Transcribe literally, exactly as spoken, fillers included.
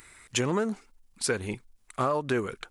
"Gentlemen," said he, "I'll do it.